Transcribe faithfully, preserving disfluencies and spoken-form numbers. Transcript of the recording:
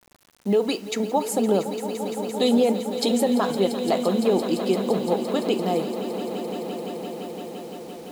nếu bị Trung Quốc xâm lược. Tuy nhiên, chính dân mạng Việt lại có nhiều ý kiến ủng hộ quyết định này.